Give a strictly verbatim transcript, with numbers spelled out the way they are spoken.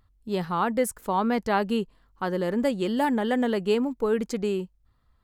என் hard disk format ஆகி அதுல இருந்த எல்லா நல்ல நல்ல கேமும் போயிடுச்சுடி.